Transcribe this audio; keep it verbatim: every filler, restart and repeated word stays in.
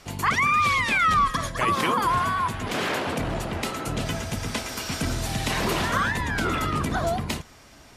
Kaixo?